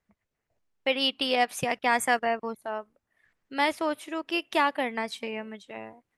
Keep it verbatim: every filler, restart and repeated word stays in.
फिर ईटीएफ्स या क्या सब है वो सब। मैं सोच रही हूँ कि क्या करना चाहिए मुझे।